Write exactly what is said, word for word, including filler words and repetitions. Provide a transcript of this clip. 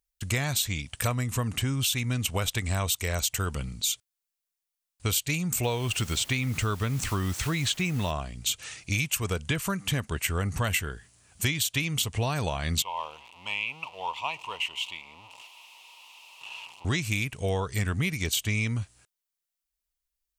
gas heat coming from two Siemens Westinghouse gas turbines. The steam flows to the steam turbine through three steam lines, each with a different temperature and pressure. These steam supply lines are main or high-pressure steam, reheat or intermediate steam,